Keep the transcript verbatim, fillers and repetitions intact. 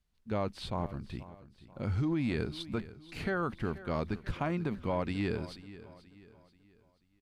God's sovereignty, uh, who He is, the character of God, the kind of God He is.